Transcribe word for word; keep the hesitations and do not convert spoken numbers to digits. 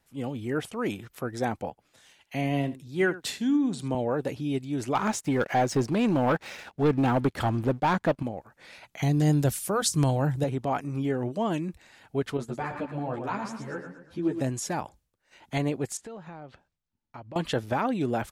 you know, year three, for example. And year two's mower that he had used last year as his main mower would now become the backup mower. And then the first mower that he bought in year one, which was the backup mower last year, he would then sell. And it would still have a bunch of value left